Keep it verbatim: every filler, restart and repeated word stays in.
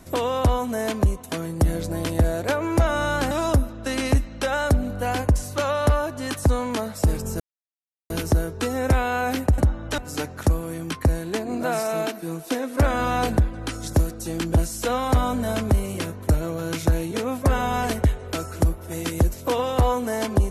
Полный твой нежный аромат. Ты там так сводит с ума. Сердце забирай. Закроем календарь. Наступил февраль. Жду тебя сонами. Я провожаю в май. Вокруг веет волнами.